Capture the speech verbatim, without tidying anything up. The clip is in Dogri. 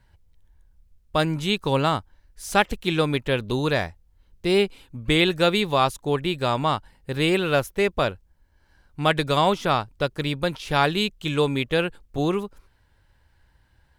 पणजी कोला सट्ठ किलोमीटर दूर ऐ ते Belagavi Vasco D gamma rail रस्ते पर मडगाँव शा तकरीबन छेआली किलोमीटर पूर्व